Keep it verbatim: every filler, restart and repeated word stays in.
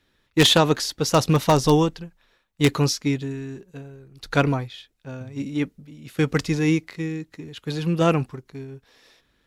e achava que se passasse uma fase ou outra ia conseguir uh, tocar mais. Uh, e, e foi a partir daí que, que as coisas mudaram, porque